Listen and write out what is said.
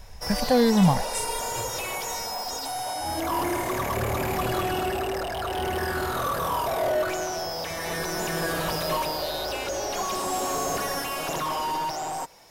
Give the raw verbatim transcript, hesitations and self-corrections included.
Prefatory remarks.